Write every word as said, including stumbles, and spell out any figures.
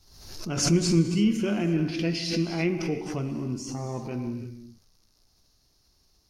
Was müssen die für einen schlechten Eindruck von uns haben?